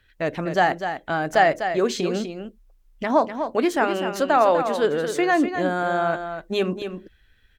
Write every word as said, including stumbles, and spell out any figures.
呃，他们在呃在游行，然后我就想知道，就是虽然呃你你